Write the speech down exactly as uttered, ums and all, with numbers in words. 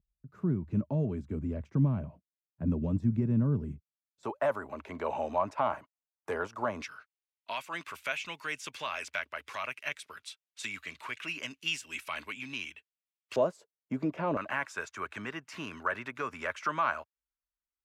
The crew can always go the extra mile, and the ones who get in early, so everyone can go home on time. There's Grainger, offering professional-grade supplies backed by product experts so you can quickly and easily find what you need. Plus, you can count on access to a committed team ready to go the extra mile